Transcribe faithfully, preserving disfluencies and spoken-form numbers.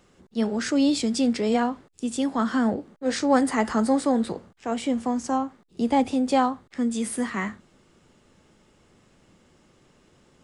引无数英雄尽折腰，击金黄汉武。若书文才唐宗宋祖，稍逊风骚，一代天骄，称极四海。